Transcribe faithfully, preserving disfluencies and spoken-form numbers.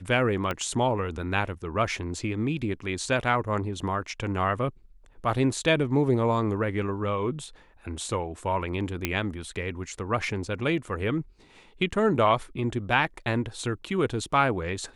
very much smaller than that of the Russians, he immediately set out on his march to Narva, but instead of moving along the regular roads, and so falling into the ambuscade which the Russians had laid for him, he turned off into back and circuitous byways